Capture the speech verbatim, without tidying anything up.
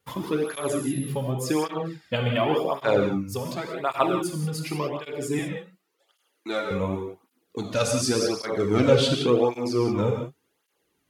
Woche quasi die Information. Wir haben ihn ja auch am ähm, Sonntag in der Halle zumindest schon mal wieder gesehen. Ja, genau. Und das ist ja so bei Gehirnerschütterungen so, ne?